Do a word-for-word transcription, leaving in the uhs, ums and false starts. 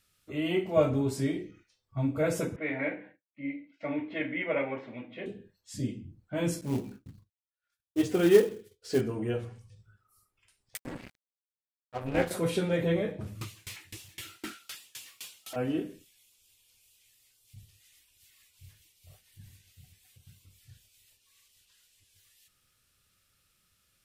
एक व दो से हम कह सकते हैं कि समुच्चय बी बराबर समुच्चय सी, हैंस प्रूफ। इस तरह ये सिद्ध हो गया। अब नेक्स्ट क्वेश्चन देखेंगे। आइए,